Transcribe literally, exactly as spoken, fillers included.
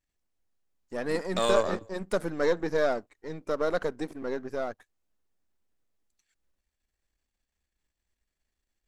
يعني انت اه انت في المجال بتاعك، انت بقالك قد ايه في المجال بتاعك؟